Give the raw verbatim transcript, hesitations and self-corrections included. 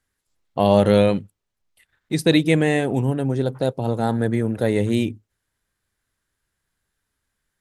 और अ, इस तरीके में उन्होंने, मुझे लगता है पहलगाम में भी उनका यही